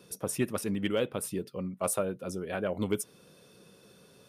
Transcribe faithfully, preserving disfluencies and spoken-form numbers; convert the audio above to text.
passiert, was individuell passiert und was halt, also er hat ja auch Nowitzki